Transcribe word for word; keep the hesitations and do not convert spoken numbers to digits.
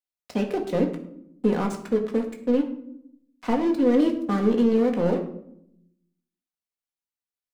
Take a trip? He asked quickly. Haven't you any fun in you at all?